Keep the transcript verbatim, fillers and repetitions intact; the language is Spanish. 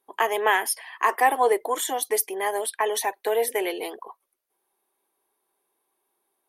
además, a cargo de cursos destinados a los actores del elenco.